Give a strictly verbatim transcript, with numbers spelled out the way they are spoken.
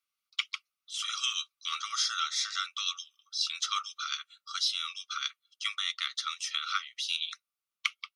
随后，广州市的市政道路、行车路牌和行人路牌均被改成全汉语拼音。